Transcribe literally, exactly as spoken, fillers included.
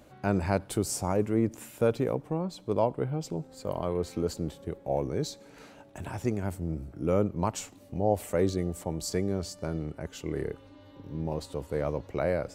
and had to sight read thirty operas without rehearsal. So I was listening to all this. And I think I've learned much more phrasing from singers than actually most of the other players.